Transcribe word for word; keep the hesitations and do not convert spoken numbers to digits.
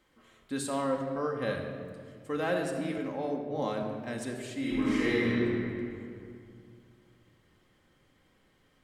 dishonoreth her head, for that is even all one as if she were shaved.